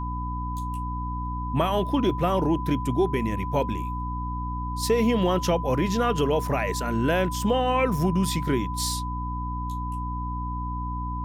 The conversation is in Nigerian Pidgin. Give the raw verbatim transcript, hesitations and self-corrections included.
My uncle dey plan road trip to go Benin Republic. Say him wan chop original jollof rice and learn small voodoo secrets.